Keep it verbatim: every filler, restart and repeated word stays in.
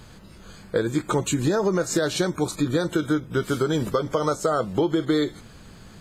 Elle dit, quand tu viens remercier Hachem pour ce qu'il vient de te, de te donner, une bonne parnassa, un beau bébé,